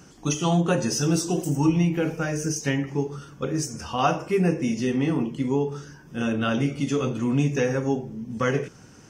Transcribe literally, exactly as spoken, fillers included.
कुछ लोगों का जिस्म इसको कबूल नहीं करता इस स्टेंट को, और इस धात के नतीजे में उनकी वो नाली की जो अंदरूनी तह है वो बढ़